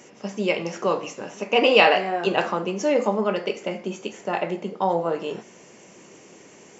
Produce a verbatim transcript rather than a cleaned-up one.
firstly you're in the school of business, secondly you're like in accounting, so you confirm gonna take statistics lah everything all over again